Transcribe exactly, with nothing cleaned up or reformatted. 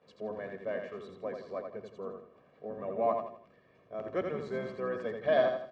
for manufacturers in places like Pittsburgh or Milwaukee. Uh, the good news is there is a path